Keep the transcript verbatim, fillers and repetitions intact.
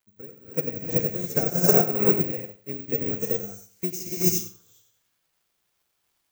tenemos que pensar en temas físicos.